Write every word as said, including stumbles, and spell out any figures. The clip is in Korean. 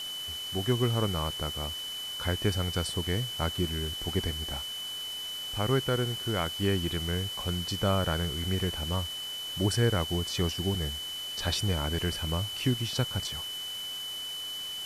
목욕을 하러 나왔다가 갈대상자 속에 아기를 보게 됩니다. 바로에 따른 그 아기의 이름을 건지다라는 의미를 담아 모세라고 지어주고는 자신의 아들을 삼아 키우기 시작하지요.